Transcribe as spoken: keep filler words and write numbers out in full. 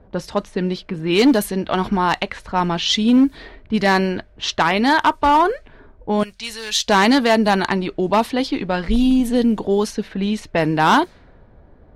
das trotzdem nicht gesehen. Das sind auch nochmal extra Maschinen, die dann Steine abbauen. Und diese Steine werden dann an die Oberfläche über riesengroße Fließbänder